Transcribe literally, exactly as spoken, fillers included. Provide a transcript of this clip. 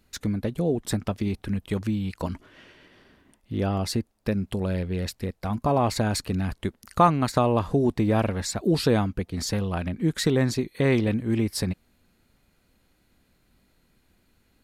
kaksikymmentä joutsenta viihtynyt jo viikon. Ja sitten tulee viesti, että on kalasääski nähty Kangasalla Huutijärvessä useampikin sellainen. Yksi lensi eilen ylitseni.